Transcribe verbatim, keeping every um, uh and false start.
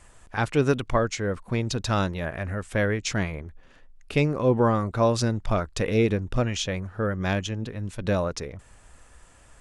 After the departure of Queen Titania and her fairy train, King Oberon calls in Puck to aid in punishing her imagined infidelity.